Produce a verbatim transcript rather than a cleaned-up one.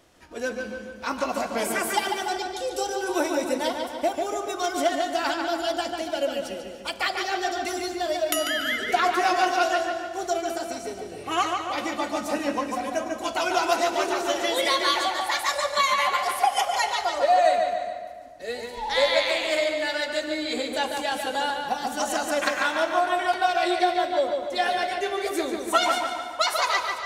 ওই যে আমতলা থাকবে সাসি আল্লাহ মানে কি ধরনের বই হইছে না হে মুরব্বি মানুষের জাহান্নাম যায় ডাকতেই পারে মানুষ আর তাকে আমরা তো দিল না রে তাকে আমার কথা কোন ধরনের সাসি হইছে হ্যাঁ আগে কখন ছেড়ে বলিস এটা পুরো কথা হইলো আমাকে বলছে ওইটা আমার সাসা রূপে আমাকে ছেড়ে কই বাবা এই এই এই নারাজনি এই চাচি আছে না আচ্ছা আচ্ছা আমার বড় বড় লড়াই গেল টিয়া লাগে দিব কিছু